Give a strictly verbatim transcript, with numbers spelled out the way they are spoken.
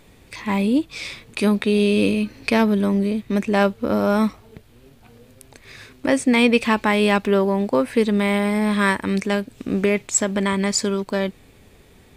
खाई, क्योंकि क्या बोलूँगी, मतलब आ, बस नहीं दिखा पाई आप लोगों को। फिर मैं हाँ मतलब बेड सब बनाना शुरू कर